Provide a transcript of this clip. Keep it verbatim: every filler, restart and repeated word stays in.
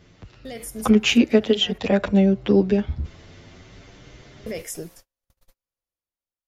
Включи этот же трек на ютубе.